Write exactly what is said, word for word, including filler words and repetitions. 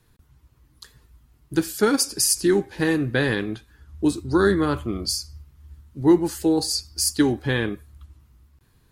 The first steel pan band was Roy Martin's Wilberforce Steel Pan.